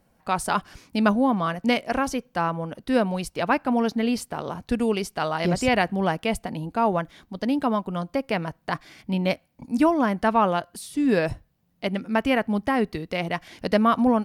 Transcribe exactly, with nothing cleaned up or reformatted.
kasa, niin mä huomaan, että ne rasittaa mun työmuistia, vaikka mulla olisi ne listalla, to-do-listalla, ja yes. mä tiedän, että mulla ei kestä niihin kauan, mutta niin kauan kun ne on tekemättä, niin ne jollain tavalla syö, että mä tiedän, että mun täytyy tehdä, joten mä, mulla on